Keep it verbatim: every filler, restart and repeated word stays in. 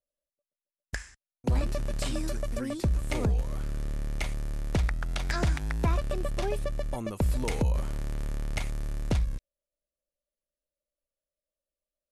One, two, three, four. Uh, back and forth on the floor.